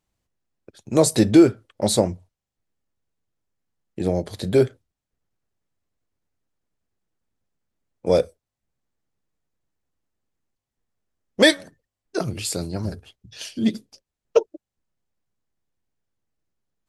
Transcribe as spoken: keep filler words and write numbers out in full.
Non, c'était deux ensemble. Ils ont remporté deux. Ouais. Mais... Non, lui, c'est un Yamal. Lui-